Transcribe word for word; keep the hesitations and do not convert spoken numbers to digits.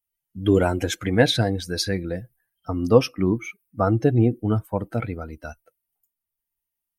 Durant els primers anys de segle, ambdós clubs van tenir una forta rivalitat.